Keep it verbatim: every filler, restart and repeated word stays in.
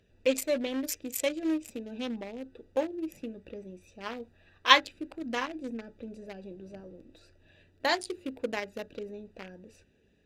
Percebemos que, seja no ensino remoto ou no ensino presencial, há dificuldades na aprendizagem dos alunos. Das dificuldades apresentadas